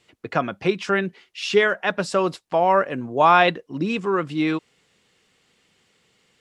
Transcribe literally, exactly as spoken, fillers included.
Become a patron, share episodes far and wide, leave a review.